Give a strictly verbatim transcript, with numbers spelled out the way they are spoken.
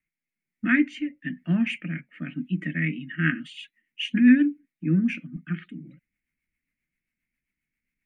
Meitsje in ôfspraak foar in iterijt yn Haas. Sneon, jûns om acht oere.